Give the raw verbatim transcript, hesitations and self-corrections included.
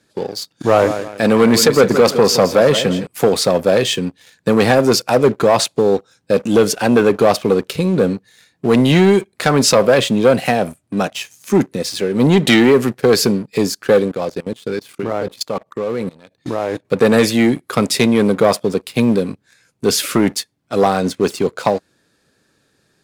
Gospels. Right. And when we separate the gospel of salvation for salvation, then we have this other gospel that lives under the gospel of the kingdom. When you come in salvation, you don't have much fruit necessarily. I mean, you do. Every person is created in God's image, so there's fruit, right. But you start growing in it. Right. But then as you continue in the gospel of the kingdom, this fruit aligns with your culture.